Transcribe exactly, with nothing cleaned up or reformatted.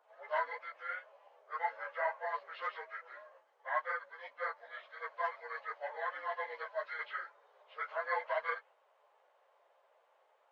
প্রধান অতিথি এবং চারপাঁচ বিশেষ অতিথি তাদের বিরুদ্ধে পুলিশ গ্রেফতার করে যে ফরওয়ার্ডিং আদালতে পাঠিয়েছে সেখানেও তাদের